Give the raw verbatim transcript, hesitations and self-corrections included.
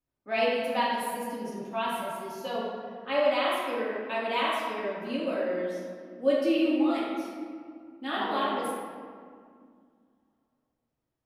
right? It's about the systems and processes. So I would ask your, I would ask your viewers, what do you want? Not a lot of us